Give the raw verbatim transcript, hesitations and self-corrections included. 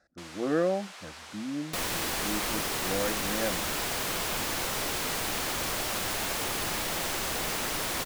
The world has been to destroy him.